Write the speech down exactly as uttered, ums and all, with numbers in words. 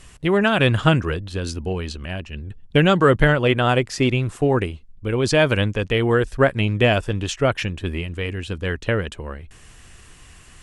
They were not in hundreds, as the boys imagined, their number apparently not exceeding forty, but it was evident that they were threatening death and destruction to the invaders of their territory.